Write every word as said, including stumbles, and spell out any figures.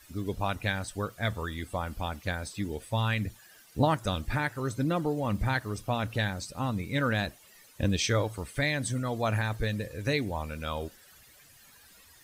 Google Podcasts, wherever you find podcasts, you will find Locked On Packers, the number one Packers podcast on the internet, and the show for fans who know what happened. They want to know.